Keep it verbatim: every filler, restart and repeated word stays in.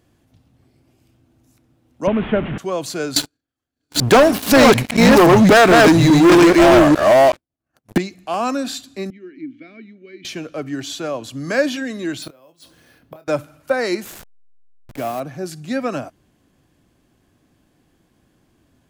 Romans chapter twelve says, don't think you're better than you really are. Be honest in your evaluation of yourselves, measuring yourselves by the faith God has given us.